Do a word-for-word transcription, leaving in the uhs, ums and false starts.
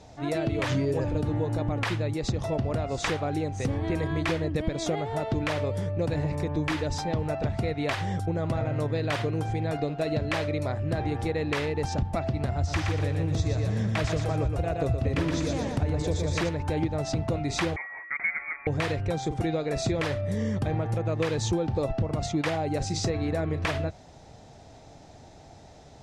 Diario, yeah. Muestra tu boca partida y ese ojo morado. Sé valiente, tienes millones de personas a tu lado. No dejes que tu vida sea una tragedia, una mala novela con un final donde hayan lágrimas. Nadie quiere leer esas páginas, así que renuncia a esos malos tratos, denuncia. Hay asociaciones que ayudan sin condición. Mujeres que han sufrido agresiones. Hay maltratadores sueltos por la ciudad y así seguirá mientras nadie